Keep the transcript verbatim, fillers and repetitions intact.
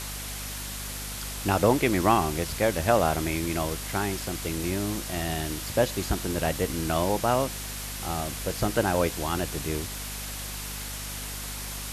Now, don't get me wrong, it scared the hell out of me, you know, trying something new, and especially something that I didn't know about, uh, but something I always wanted to do.